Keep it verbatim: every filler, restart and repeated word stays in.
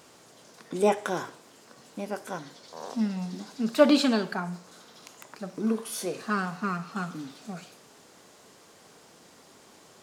लेका मेरा काम ट्रेडिशनल काम मतलब लुक से हाँ हाँ हाँ